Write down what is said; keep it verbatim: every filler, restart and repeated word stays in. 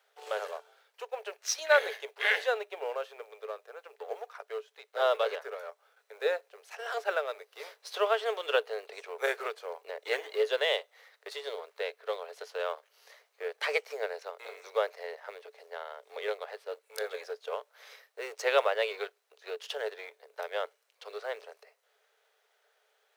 맞아. 조금 좀 진한 느낌, 불티지한 느낌을 원하시는 분들한테는 좀 너무 가벼울 수도 있다는 아, 생각이 맞아. 들어요. 근데 좀 살랑살랑한 느낌? 스트로크 하시는 분들한테는 되게 좋을 것 같아요. 네, 그렇죠. 네, 예, 예전에 그 시즌 일 때 그런 걸 했었어요. 그 타겟팅을 해서 음. 누구한테 하면 좋겠냐 뭐 이런 거 했었 적이 있었죠. 제가 만약에 이걸 추천해드린다면 전도사님들한테